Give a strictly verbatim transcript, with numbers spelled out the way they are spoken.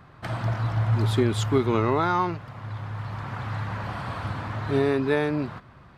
You see it squiggling around. And then